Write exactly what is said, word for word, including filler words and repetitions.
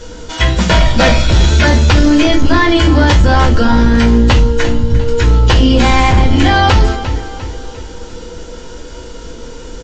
But, but soon his money was all gone. He had no